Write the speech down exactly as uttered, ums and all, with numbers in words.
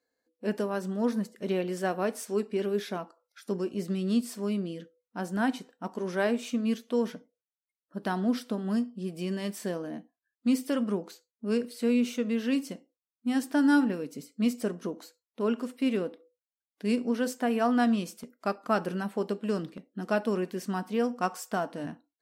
Это возможность реализовать свой первый шаг, чтобы изменить свой мир, а значит, окружающий мир тоже. Потому что мы единое целое. Мистер Брукс, вы все еще бежите? Не останавливайтесь, мистер Брукс, только вперед. Ты уже стоял на месте, как кадр на фотопленке, на который ты смотрел, как статуя.